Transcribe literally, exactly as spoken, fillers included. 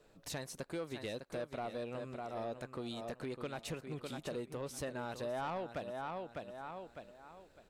třeba něco takového vidět, to je právě jenom takový, takový jako načrtnutí tady toho scénáře, já ho open, já ho open, já ho open.